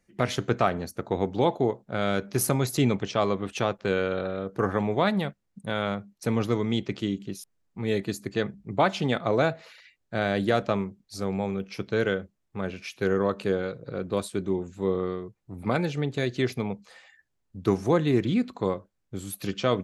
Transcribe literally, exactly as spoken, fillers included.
Перше питання з такого блоку. Ти самостійно почала вивчати програмування. Це, можливо, мій такий якийсь, моє якесь таке бачення, але я там за умовно чотири, майже чотири роки досвіду в, в менеджменті айтішному доволі рідко зустрічав